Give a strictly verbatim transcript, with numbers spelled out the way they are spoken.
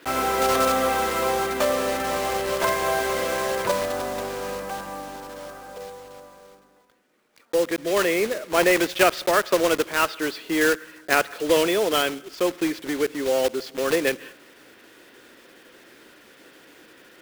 Well, good morning. My name is Jeff Sparks. I'm one of the pastors here at Colonial, and I'm so pleased to be with you all this morning. And